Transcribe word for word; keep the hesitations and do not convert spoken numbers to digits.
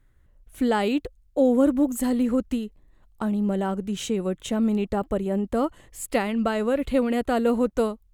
Flight overbook झाली होती आणि मला अगदी शेवटच्या मिनिटापर्यंत स्टँडबायवर ठेवण्यात आलं होतं.